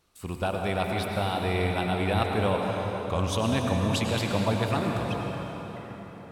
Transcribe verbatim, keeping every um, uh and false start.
Disfrutar de la fiesta de la Navidad, pero con sones, con músicas y con bailes flamencos.